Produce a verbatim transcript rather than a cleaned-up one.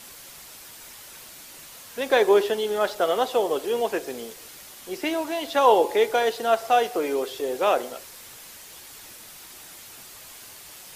前回ご一緒に見ましたなな章のじゅうご節に、偽預言者を警戒しなさいという教えがあります。